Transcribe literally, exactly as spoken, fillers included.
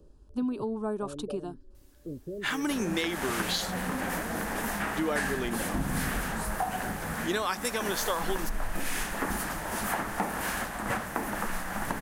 Then we all rode off together. How many neighbors do I really know? You know, I think I'm going to start holding...